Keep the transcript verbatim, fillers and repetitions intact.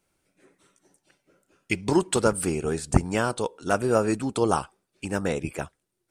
E brutto davvero e sdegnato l'aveva veduto là, in America.